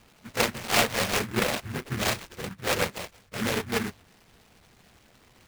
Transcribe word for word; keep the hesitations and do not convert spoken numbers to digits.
because I can, yeah, Mickey Mouse and whatever. And then, then